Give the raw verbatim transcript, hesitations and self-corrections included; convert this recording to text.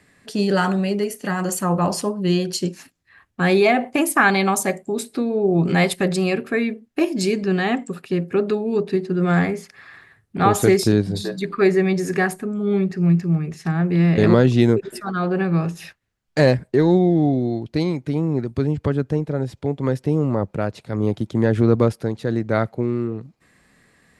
que ir lá no meio da estrada salvar o sorvete. Aí é pensar, né? Nossa, é custo, né? Tipo, é dinheiro que foi perdido, né? Porque produto e tudo mais. Com Nossa, esse tipo certeza. de de coisa me desgasta muito, muito, muito, sabe? Eu É, é o imagino. profissional do negócio. É, eu tem, tem, depois a gente pode até entrar nesse ponto, mas tem uma prática minha aqui que me ajuda bastante a lidar com